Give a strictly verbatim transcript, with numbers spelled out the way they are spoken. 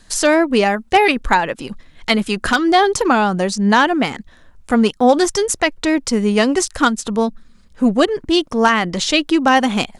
Sir, we are very proud of you, and if you come down tomorrow, there's not a man, from the oldest inspector to the youngest constable, who wouldn't be glad to shake you by the hand.